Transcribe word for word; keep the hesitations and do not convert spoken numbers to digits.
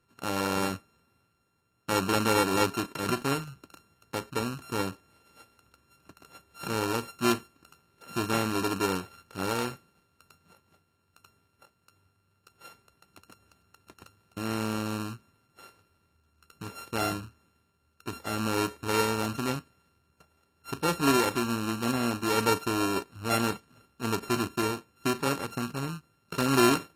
uh, our Blender Logic Editor back then. So, so let's just design a little bit of color. And let's try this armored player once again. Supposedly, I think we're gonna be able to run it in the three D viewport at some point. Currently,